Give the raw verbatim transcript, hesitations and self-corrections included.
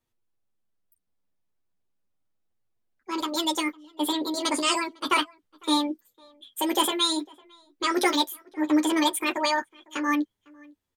A mí también, de hecho, pensé en, en irme a cocinar algo a esta hora. Eh, soy mucho de hacerme, me hago mucho omelets, me gustan mucho hacer omelets con harto huevo, jamón,